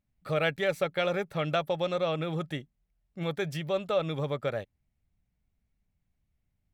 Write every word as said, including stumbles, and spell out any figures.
ଖରାଟିଆ ସକାଳରେ ଥଣ୍ଡା ପବନର ଅନୁଭୂତି ମୋତେ ଜୀବନ୍ତ ଅନୁଭବ କରାଏ।